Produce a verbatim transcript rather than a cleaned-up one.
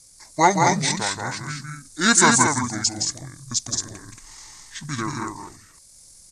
Well, lunchtime, maybe. If everything goes as planned. Should be there early.